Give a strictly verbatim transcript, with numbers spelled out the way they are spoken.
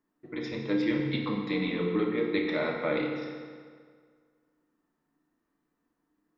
Presentación y contenido propias de cada país.